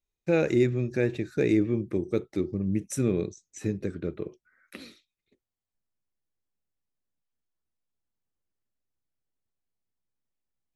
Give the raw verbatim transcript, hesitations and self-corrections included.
か英文解釈か英文法かっていうこのみっつの選択だと。